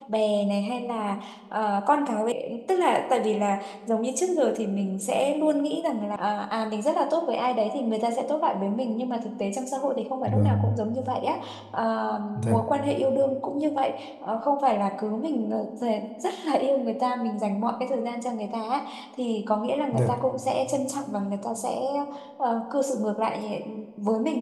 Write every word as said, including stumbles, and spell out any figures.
bè này hay là ờ, con cáo ấy, tức là tại vì là giống như trước giờ thì mình sẽ luôn nghĩ rằng là à, à mình rất là tốt với ai đấy thì người ta sẽ tốt lại với mình, nhưng mà thực tế trong xã hội thì không phải lúc nào cũng Vâng, giống như vậy á. Ờ, mối quan hệ yêu đương cũng như vậy. Ờ, không phải là cứ mình ờ, rất là yêu người ta, mình dành mọi cái thời gian cho người ta á, thì có nghĩa là người ta dạ, cũng sẽ trân trọng và người ta sẽ ờ, cư xử ngược lại với mình.